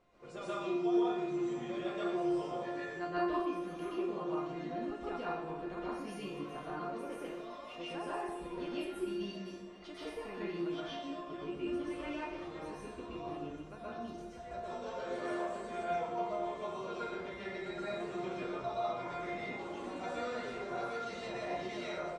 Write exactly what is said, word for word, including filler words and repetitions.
За натомість дозволила Вільному подякувати та посвідчити та наголосити, що зараз є цивільні, чисті країни, і потрібно сприяти розвитку підприємництва в місті.